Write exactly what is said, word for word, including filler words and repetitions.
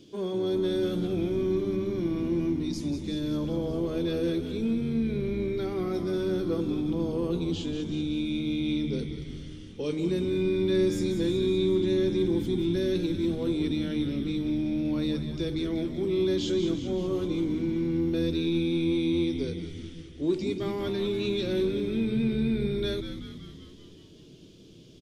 وما هم بسكارى ولكن عذاب الله شديد ومن الناس من يجادل في الله بغير علم ويتبع كل شيطان مريد كتب عليه أن